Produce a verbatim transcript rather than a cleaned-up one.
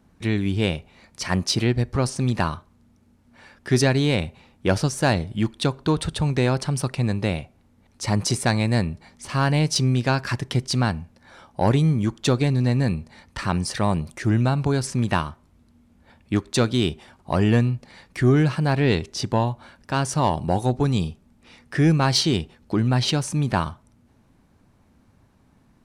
를 위해 잔치를 베풀었습니다. 그 자리에 여섯 살 육적도 초청되어 참석했는데 잔치상에는 사안의 진미가 가득했지만 어린 육적의 눈에는 탐스러운 귤만 보였습니다. 육적이 얼른 귤 하나를 집어 까서 먹어보니 그 맛이 꿀맛이었습니다.